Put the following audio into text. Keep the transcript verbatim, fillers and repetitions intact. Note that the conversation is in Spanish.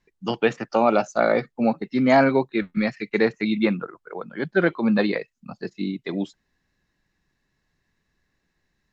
dos veces toda la saga, es como que tiene algo que me hace querer seguir viéndolo, pero bueno, yo te recomendaría eso, no sé si te gusta.